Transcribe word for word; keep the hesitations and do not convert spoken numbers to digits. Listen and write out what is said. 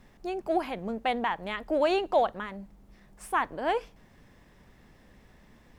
ยิ่งกูเห็นมึงเป็นแบบเนี้ยกูก็ยิ่งโกรธมันสัตว์เอ้ย